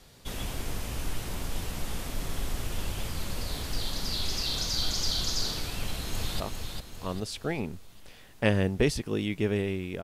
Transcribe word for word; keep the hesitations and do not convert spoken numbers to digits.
on the screen. And basically you give a